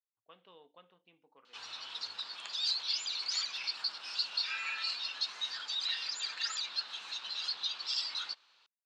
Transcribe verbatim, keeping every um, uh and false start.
¿Cuánto, cuánto tiempo corre?